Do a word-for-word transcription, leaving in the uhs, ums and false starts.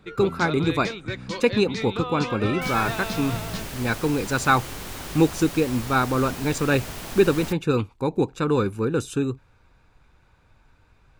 Công khai đến như vậy, trách nhiệm của cơ quan quản lý và các nhà công nghệ ra sao? Mục sự kiện và bàn luận ngay sau đây. Biên tập viên Thanh Trường có cuộc trao đổi với luật sư